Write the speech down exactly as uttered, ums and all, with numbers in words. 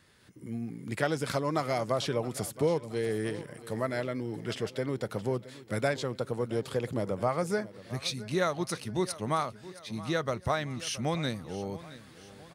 נקרא לזה חלון הראווה של ערוץ הספורט, וכמובן היה לנו לשלושתנו את הכבוד, ועדיין יש לנו את הכבוד להיות חלק מהדבר הזה. וכשהגיע ערוץ הקיבוץ, כלומר, כשהגיע ב-אלפיים ושמונה או